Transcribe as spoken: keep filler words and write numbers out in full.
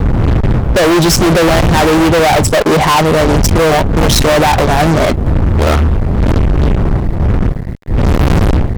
But we just need to learn how to utilize what we have already to restore that alignment. Yeah.